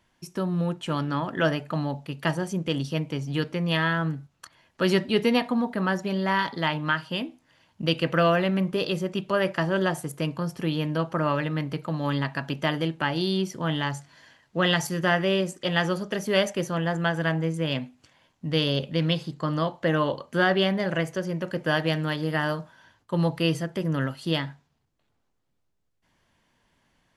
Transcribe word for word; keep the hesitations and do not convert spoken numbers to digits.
Visto mucho, ¿no? Lo de como que casas inteligentes. Yo tenía, pues yo, yo tenía como que más bien la, la imagen de que probablemente ese tipo de casas las estén construyendo probablemente como en la capital del país o en las, o en las ciudades, en las dos o tres ciudades que son las más grandes de, de, de México, ¿no? Pero todavía en el resto siento que todavía no ha llegado como que esa tecnología.